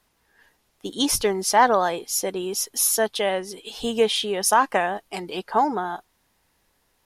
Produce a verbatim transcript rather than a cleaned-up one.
The eastern satellite cities such as Higashiosaka and Ikoma.